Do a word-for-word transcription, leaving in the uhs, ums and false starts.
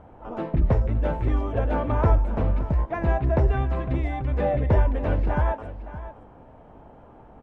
It's just you that I'm after. Got lots of love to give, baby, that me no shot.